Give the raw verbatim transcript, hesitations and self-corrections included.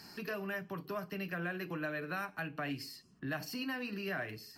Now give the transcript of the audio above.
De una vez por todas tiene que hablarle con la verdad al país. Las inhabilidades